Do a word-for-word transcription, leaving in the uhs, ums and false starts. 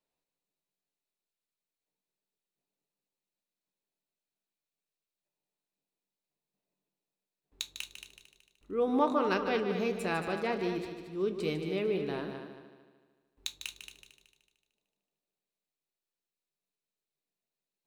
room mọ́kànlá pẹ̀lú hẹ́ẹ̀tà àbájáde yóò jẹ́ mẹ́rìnlá.